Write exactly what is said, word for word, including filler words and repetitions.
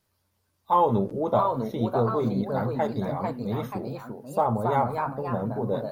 奥努乌岛是一个位于南太平洋美属萨摩亚东南部的